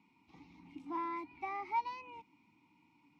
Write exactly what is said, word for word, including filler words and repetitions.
വാതാഹനൻ